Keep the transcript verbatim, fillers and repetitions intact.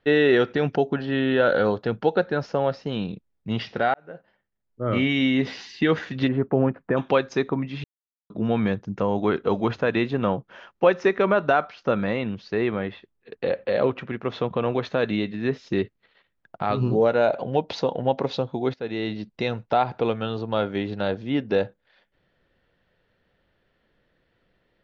eu tenho um pouco de, eu tenho pouca atenção assim em estrada Ah, e se eu dirigir por muito tempo, pode ser que eu me desligue em algum momento. Então eu, go- eu gostaria de não. Pode ser que eu me adapte também, não sei, mas é, é o tipo de profissão que eu não gostaria de exercer. uhum, Agora, uma opção, uma profissão que eu gostaria de tentar pelo menos uma vez na vida